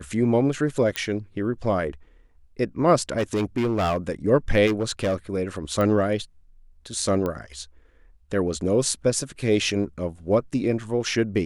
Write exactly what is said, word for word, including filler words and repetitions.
A few moments' reflection, he replied, "It must, I think, be allowed that your pay was calculated from sunrise to sunrise. There was no specification of what the interval should be.